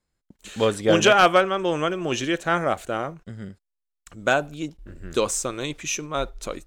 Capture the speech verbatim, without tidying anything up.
بازیگر اونجا اول من به عنوان مجری تن رفتم. بعد یه داستانایی پیش اومد، تا